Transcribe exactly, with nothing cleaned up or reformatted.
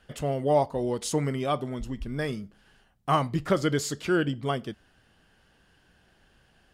Antoine Walker or so many other ones we can name, um, because of this security blanket.